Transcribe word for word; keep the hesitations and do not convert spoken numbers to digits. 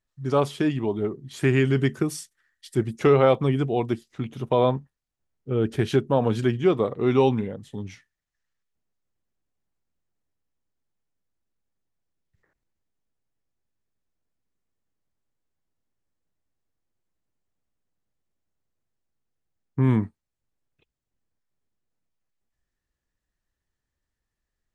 biraz şey gibi oluyor. Şehirli bir kız işte bir köy hayatına gidip oradaki kültürü falan e, keşfetme amacıyla gidiyor da öyle olmuyor yani sonucu. Hmm.